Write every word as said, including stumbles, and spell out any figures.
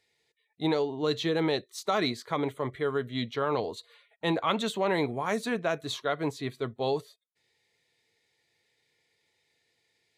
you know, legitimate studies coming from peer-reviewed journals. And I'm just wondering, why is there that discrepancy if they're both